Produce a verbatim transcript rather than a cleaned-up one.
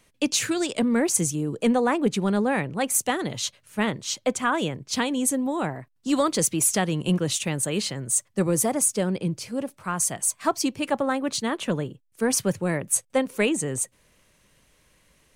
It truly immerses you in the language you want to learn, like Spanish, French, Italian, Chinese, and more. You won't just be studying English translations. The Rosetta Stone intuitive process helps you pick up a language naturally, first with words, then phrases,